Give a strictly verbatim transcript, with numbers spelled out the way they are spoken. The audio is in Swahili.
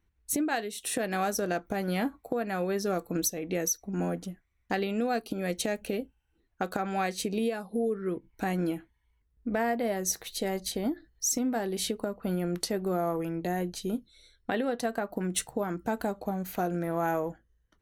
Simba alishtushwa na wazo la panya kuwa na uwezo wa kumsaidia siku moja. Aliinua kinywa chake, akamwachilia huru panya. Baada ya siku chache, Simba alishikwa kwenye mtego wa wawindaji waliotaka kumchukua mpaka kwa mfalme wao.